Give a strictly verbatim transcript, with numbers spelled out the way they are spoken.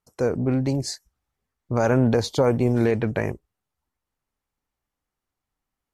the buildings weren't destroyed in later time.